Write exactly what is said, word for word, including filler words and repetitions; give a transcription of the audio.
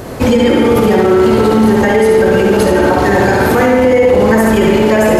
Tiene unos diamantitos, unos detalles súper lindos en la parte de acá frente, unas piedritas